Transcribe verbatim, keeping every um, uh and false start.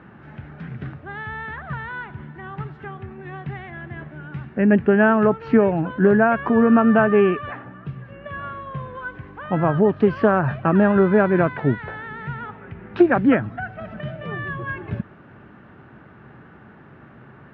Et maintenant, l'option, le lac ou le Mandalay. On va voter ça à main levée avec la troupe. Qui va bien?